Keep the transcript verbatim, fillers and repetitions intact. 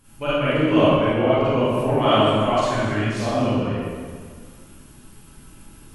But by good luck, they walked about four miles across country and saw nobody.